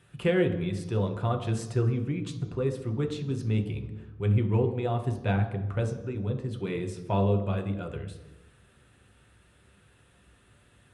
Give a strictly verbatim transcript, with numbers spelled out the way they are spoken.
He carried me, still unconscious, till he reached the place for which he was making, when he rolled me off his back and presently went his ways, followed by the others.